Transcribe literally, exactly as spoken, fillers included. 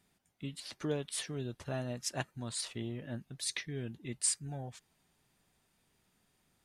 It spread through the planet's atmosphere and obscured its morph.